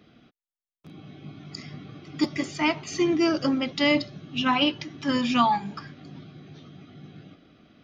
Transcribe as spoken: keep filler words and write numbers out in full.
The cassette single omitted "Right the Wrong".